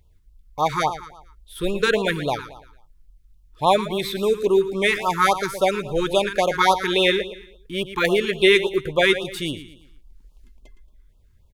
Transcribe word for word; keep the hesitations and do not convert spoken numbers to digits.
आहा सुंदर महिला, हम विष्णुक रूपमे अहाँक संग भोजन करबाक लेल ई पहिल डेग उठबैत छी।